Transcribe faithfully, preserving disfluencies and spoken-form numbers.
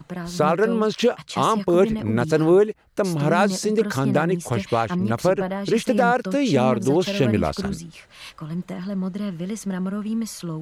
سالرن منٛز چھِ عام پٲٹھۍ نژن وٲلۍ تہٕ مہراز سٕنٛدِ خاندانٕکۍ خۄش باش نفر، رشتہٕ دار تہٕ یار دوست شٲمِل آسان۔